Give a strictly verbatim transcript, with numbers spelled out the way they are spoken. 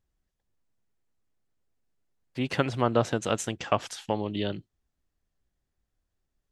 Wie könnte man das jetzt als eine Kraft formulieren?